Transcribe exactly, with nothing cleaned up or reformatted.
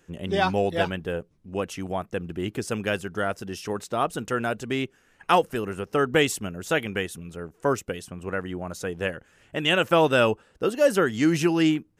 and you yeah, mold yeah. them into what you want them to be, because some guys are drafted as shortstops and turn out to be outfielders or third basemen or second basemen or first basemen, whatever you want to say there. In the N F L, though, those guys are usually